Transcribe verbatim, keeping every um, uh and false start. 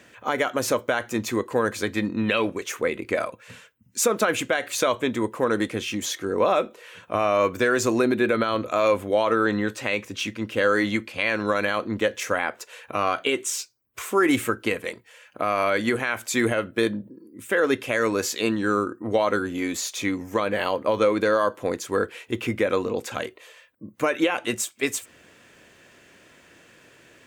I got myself backed into a corner because I didn't know which way to go. Sometimes you back yourself into a corner because you screw up. Uh, there is a limited amount of water in your tank that you can carry. You can run out and get trapped. Uh, it's pretty forgiving. Uh, you have to have been fairly careless in your water use to run out, although there are points where it could get a little tight. But yeah, it's it's...